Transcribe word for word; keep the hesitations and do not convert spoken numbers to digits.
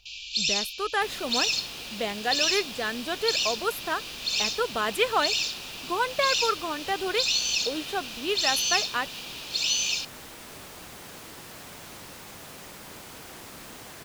ব্যস্ততার সময় ব্যাঙ্গালোরের যানজটের অবস্থা এত বাজে হয়, ঘন্টার পর ঘন্টা ধরে ওইসব ভিড় রাস্তায় আট